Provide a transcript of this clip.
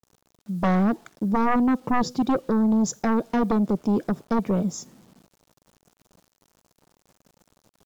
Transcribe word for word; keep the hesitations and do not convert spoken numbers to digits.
But there are no clues to the owners or identity of address.